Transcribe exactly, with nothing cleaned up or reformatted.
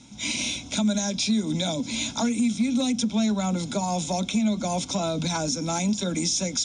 coming at you. No. All right, if you'd like to play a round of golf, Volcano Golf Club has a nine thirty-six